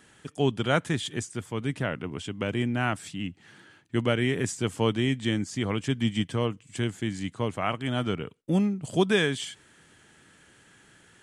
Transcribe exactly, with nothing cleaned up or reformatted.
قدرتش استفاده کرده باشه برای نفعی یا برای استفاده جنسی، حالا چه دیجیتال چه فیزیکال فرقی نداره، اون خودش